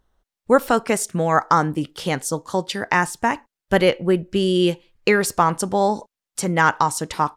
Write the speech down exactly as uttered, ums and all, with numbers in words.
We're focused more on the cancel culture aspect, but it would be irresponsible to not also talk